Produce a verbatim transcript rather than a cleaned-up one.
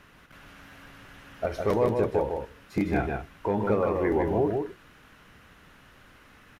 Es troba al Japó, Xina, conca del riu Amur.